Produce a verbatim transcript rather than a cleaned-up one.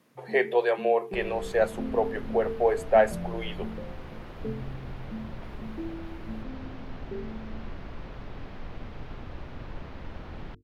objeto de amor que no sea su propio cuerpo está excluido.